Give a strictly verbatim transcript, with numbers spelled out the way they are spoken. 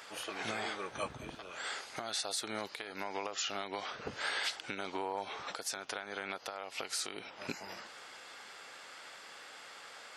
Osobito igru kako izgleda? Sasvim je okej, mnogo lepše nego kad se ne trenira i na Taraflexu.